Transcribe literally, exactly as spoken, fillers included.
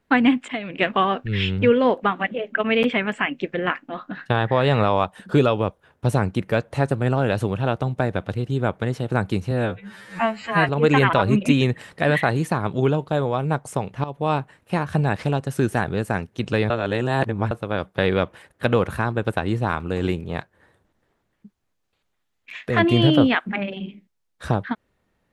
ไม่แน่ใจเหมือนกันเพราะอืยุโรมปบางประเทศก็ไม่ได้ใช้ภาษาอังกฤษเป็นหลักเนาะใช่เพราะว่าอย่างเราอ่ะคือเราแบบภาษาอังกฤษก็แทบจะไม่รอดอยู่แล้วสมมติถ้าเราต้องไปแบบประเทศที่แบบไม่ได้ใช้ภาษาอังกฤษเช่นแบบภาษาถ้าต้องที่สาไปเรียนต่อมที่จีนกลายเป็นภาษาที่สามอู้แล้วกลายเป็นว่าหนักสองเท่าเพราะว่าแค่ขนาดแค่เราจะสื่อสารเป็นภาษาอังกฤษเรายังตอนแรกๆเนี่ยมันจะแบบไปแบบกระโดดข้ามไปภาษาที่สามเลยอะไรอย่างเงี้ยแต่จถ้านี่ริงๆถ้าแบบอยากไปครับ